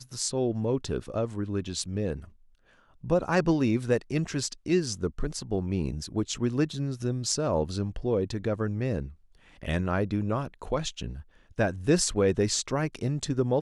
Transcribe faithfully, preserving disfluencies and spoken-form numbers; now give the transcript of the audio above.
the sole motive of religious men. But I believe that interest is the principal means which religions themselves employ to govern men, and I do not question that this way they strike into the